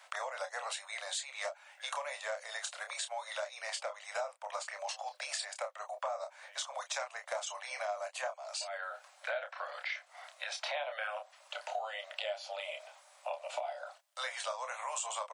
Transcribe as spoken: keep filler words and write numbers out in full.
empeore la guerra civil en Siria y con ella el extremismo y la inestabilidad por las que Moscú dice estar preocupada. Es como echarle gasolina a las llamas. That approach is tantamount to pouring gasoline on the fire. Legisladores rusos